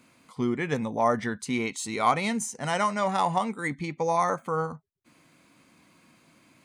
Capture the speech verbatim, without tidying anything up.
included in the larger T H C audience, and I don't know how hungry people are for